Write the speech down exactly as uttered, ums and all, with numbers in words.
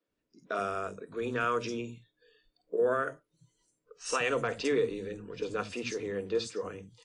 uh, green algae, or cyanobacteria even, which is not featured here in this drawing,